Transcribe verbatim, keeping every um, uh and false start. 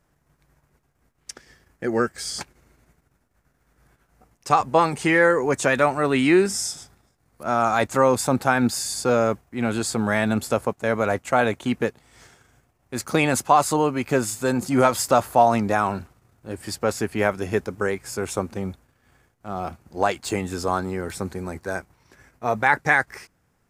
It works. Top bunk here, which I don't really use. Uh, I throw sometimes, uh, you know, just some random stuff up there, but I try to keep it as clean as possible because then you have stuff falling down, if especially if you have to hit the brakes or something, uh, light changes on you or something like that. Uh, backpack,